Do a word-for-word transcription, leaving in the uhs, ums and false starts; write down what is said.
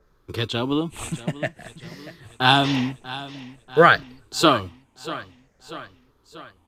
Catch up with them. Catch up with them. Catch up with them. Um, um, right. So, so, so, so, so.